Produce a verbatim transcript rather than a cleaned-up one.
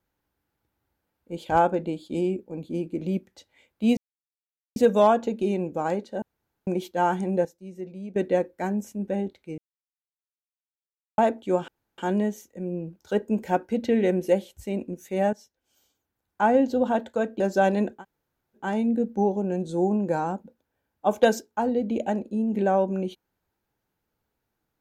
Ich habe dich je und je geliebt. Diese Worte gehen weiter, nämlich dahin, dass diese Liebe der ganzen Welt gilt. Schreibt Johannes im dritten Kapitel, im sechzehnten Vers, also hat Gott, der seinen eingeborenen Sohn gab, auf dass alle, die an ihn glauben, nicht